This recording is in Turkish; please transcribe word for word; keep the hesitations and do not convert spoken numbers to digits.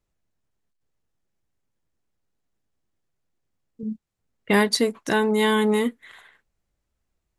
Gerçekten yani